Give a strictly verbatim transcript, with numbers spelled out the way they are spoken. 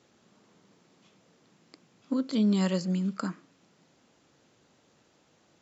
утренняя разминка